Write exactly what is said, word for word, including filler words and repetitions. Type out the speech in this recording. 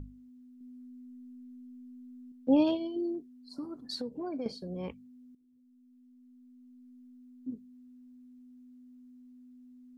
ええ、そうだ、すごいですね。うん